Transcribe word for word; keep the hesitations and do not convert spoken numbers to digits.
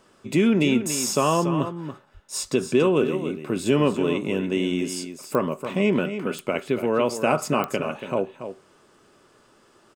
do need some stability, presumably, in these from a payment perspective, or else that's not going to help